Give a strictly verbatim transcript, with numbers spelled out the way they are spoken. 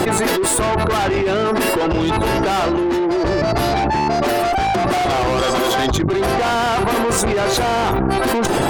do sol clareando com muito calor. Na hora da gente brincar, vamos viajar,